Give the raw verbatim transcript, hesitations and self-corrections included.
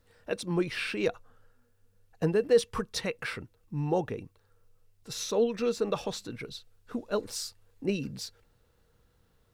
That's Moshia. And then there's protection, Mogain. The soldiers and the hostages. Who else needs